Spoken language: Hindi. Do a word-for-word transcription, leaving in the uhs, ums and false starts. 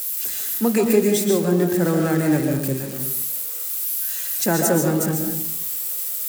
मग एके दिवशी दोघांनी ठरवलं आणि लग्न केलं. चार चौघांचं